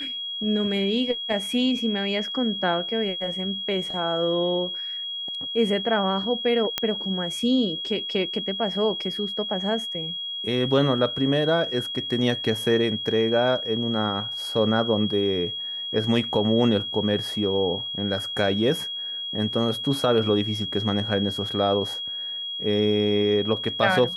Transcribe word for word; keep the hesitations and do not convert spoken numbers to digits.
No me digas, sí, sí me habías contado que habías empezado ese trabajo, pero, pero ¿cómo así? ¿Qué, qué, qué te pasó? ¿Qué susto pasaste? Eh, bueno, la primera es que tenía que hacer entrega en una zona donde es muy común el comercio en las calles. Entonces tú sabes lo difícil que es manejar en esos lados. Eh, lo que pasó